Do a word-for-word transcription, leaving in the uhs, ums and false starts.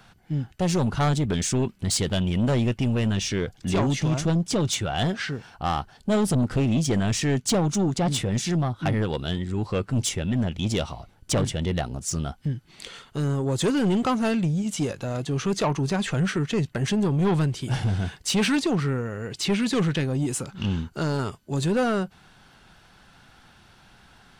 嗯，但是我们看到这本书写的，您的一个定位呢是刘滴川教全，是啊，那我怎么可以理解呢？是教注加全是吗？嗯、还是我们如何更全面的理解好教全这两个字呢？嗯嗯，我觉得您刚才理解的，就是说教注加全是，这本身就没有问题，其实就是其实就是这个意思。嗯呃，我觉得